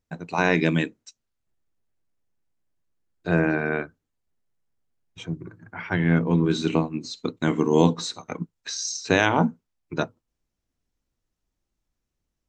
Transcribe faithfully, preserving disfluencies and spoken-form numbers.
هتطلع حاجة جماد. آه عشان حاجة always runs but never walks. الساعة. ده